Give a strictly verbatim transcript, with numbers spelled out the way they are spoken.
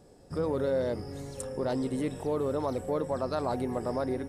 ஒரு ஒரு அஞ்சு டிஜிட் கோடு வரும். அந்த கோடு போட்டால் தான் லாகின் பண்ணுற மாதிரி இருக்கும்.